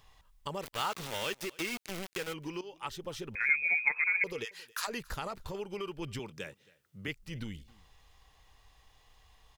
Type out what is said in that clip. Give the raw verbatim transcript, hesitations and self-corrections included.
আমার রাগ হয় যে এই টিভি চ্যানেলগুলো আশেপাশের বদলে খালি খারাপ খবরগুলোর উপর জোর দেয়। ব্যক্তি দুই।